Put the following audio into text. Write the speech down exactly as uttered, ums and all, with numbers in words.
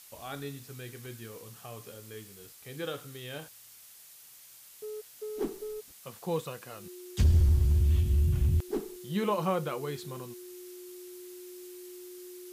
But I need you to make a video on how to end laziness. Can you do that for me, yeah? Of course I can. You lot heard that waste man on